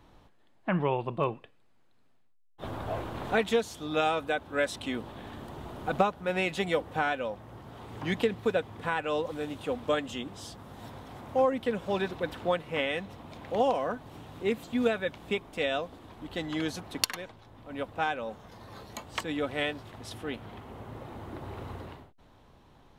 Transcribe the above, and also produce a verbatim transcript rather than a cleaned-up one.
and roll the boat. I just love that rescue. About managing your paddle. You can put that paddle underneath your bungees, or you can hold it with one hand, or if you have a pigtail, you can use it to clip on your paddle so your hand is free.